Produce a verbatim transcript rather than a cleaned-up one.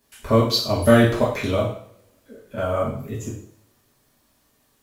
Pubs are very popular. Um, it's a